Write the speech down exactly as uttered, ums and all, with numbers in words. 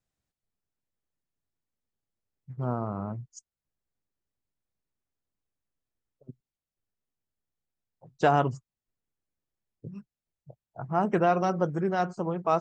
हाँ। चार। हाँ, केदारनाथ बद्रीनाथ सब वहीं पास